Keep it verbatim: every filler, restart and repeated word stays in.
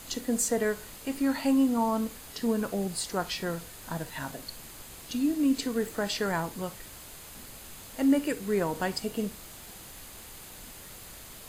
to consider if you're hanging on to an old structure out of habit. Do you need to refresh your outlook? And make it real by taking